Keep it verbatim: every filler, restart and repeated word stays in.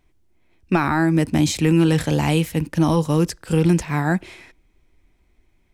Maar met mijn slungelige lijf en knalrood krullend haar